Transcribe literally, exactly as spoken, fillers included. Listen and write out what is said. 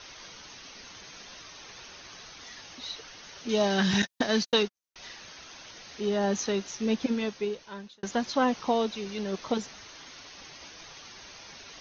Yeah. So yeah, so it's making me a bit anxious. That's why I called you, you know, because